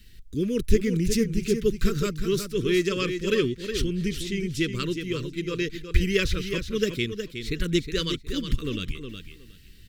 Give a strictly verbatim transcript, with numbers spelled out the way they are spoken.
কোমর থেকে নিচের দিকে পক্ষাঘাতগ্রস্ত হয়ে যাওয়ার পরেও সন্দীপ সিং যে ভারতীয় হকি দলে ফিরে আসার স্বপ্ন দেখেন, সেটা দেখতে আমার খুব ভালো লাগে।